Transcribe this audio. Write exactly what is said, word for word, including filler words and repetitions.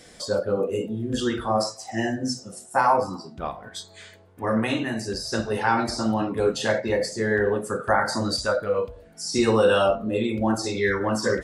stucco, it usually costs tens of thousands of dollars, where maintenance is simply having someone go check the exterior, look for cracks on the stucco, seal it up, maybe once a year, once every